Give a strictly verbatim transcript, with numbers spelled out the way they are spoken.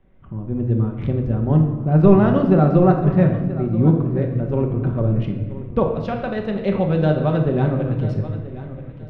אנחנו אוהבים את זה, מעריכים את זה המון. לעזור לנו זה לעזור לעצמכם, בדיוק, ולעזור לכל כך הרבה אנשים. טוב, אז שאלת בעצם איך עובד הדבר הזה, לאן הולך הכסף.